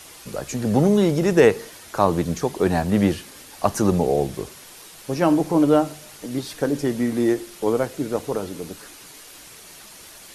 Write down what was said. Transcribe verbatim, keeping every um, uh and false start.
Çünkü bununla ilgili de Calvert'in çok önemli bir atılımı oldu. Hocam bu konuda biz kalite birliği olarak bir rapor hazırladık.